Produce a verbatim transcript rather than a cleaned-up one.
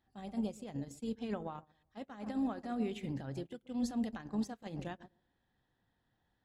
拜登嘅私人律師披露話，喺拜登外交與全球接觸中心嘅辦公室發現咗